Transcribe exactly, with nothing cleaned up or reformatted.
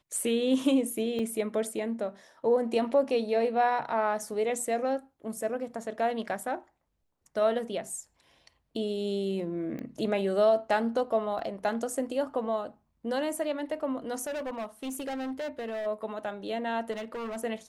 Sí, sí, cien por ciento. Hubo un tiempo que yo iba a subir el cerro, un cerro que está cerca de mi casa, todos los días. Y, mm, y me ayudó tanto como en tantos sentidos como, no necesariamente como, no solo como físicamente, pero como también a tener como más energía